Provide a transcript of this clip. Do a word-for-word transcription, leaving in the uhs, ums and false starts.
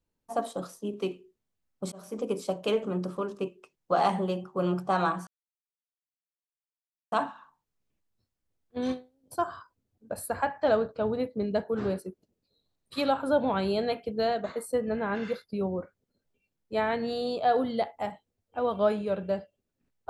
حسب شخصيتك، وشخصيتك اتشكلت من طفولتك وأهلك والمجتمع، صح؟ مم، صح. بس حتى لو اتكونت من ده كله يا ستي، في لحظة معينة كده بحس ان انا عندي اختيار، يعني اقول لأ او اغير ده،